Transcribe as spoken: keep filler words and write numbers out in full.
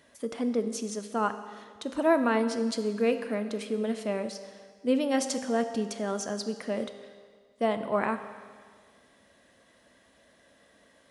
the tendencies of thought, to put our minds into the great current of human affairs, leaving us to collect details as we could, then or after.